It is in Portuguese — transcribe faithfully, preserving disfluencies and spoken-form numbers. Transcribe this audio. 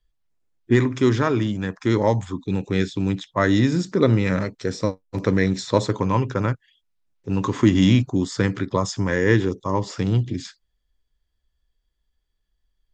Pelo que eu já li, né? Porque óbvio que eu não conheço muitos países pela minha questão também socioeconômica, né? Eu nunca fui rico, sempre classe média, tal, simples.